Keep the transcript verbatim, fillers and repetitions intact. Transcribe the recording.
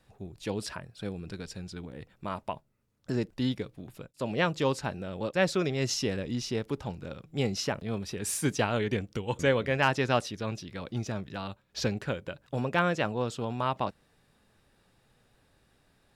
互纠缠，所以我们这个称之为妈宝。这是第一个部分。怎么样纠缠呢？我在书里面写了一些不同的面向，因为我们写四加二有点多，所以我跟大家介绍其中几个我印象比较深刻的。我们刚刚讲过说妈宝